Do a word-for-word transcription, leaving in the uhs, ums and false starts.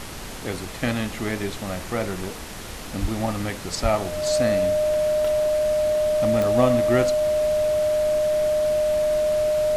There's a ten inch radius when I fretted it, and we want to make the saddle the same. I'm going to run the grits